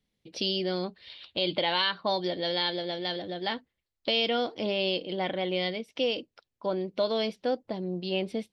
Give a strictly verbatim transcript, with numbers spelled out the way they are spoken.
chido, el trabajo, bla, bla, bla, bla, bla, bla, bla, bla, bla. Pero eh, la realidad es que con todo esto también se